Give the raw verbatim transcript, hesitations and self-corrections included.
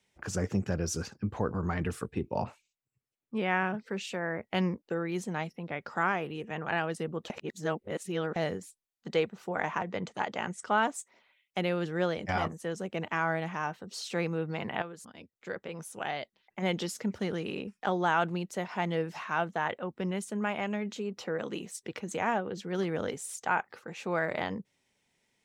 because I think that is an important reminder for people. Yeah, for sure. And the reason I think I cried even when I was able to use Zopus is the day before I had been to that dance class, and it was really intense. Yeah. It was like an hour and a half of straight movement. I was like dripping sweat, and it just completely allowed me to kind of have that openness in my energy to release, because yeah, it was really, really stuck for sure. And